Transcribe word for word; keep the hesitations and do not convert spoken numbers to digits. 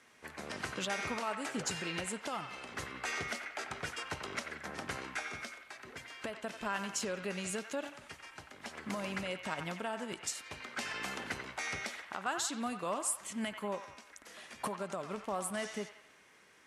Žarko Vladetić brine za ton. Petar Panić je organizator. Moje ime je Tanja Obradović. A vaš i moj gost, neko koga dobro poznajete,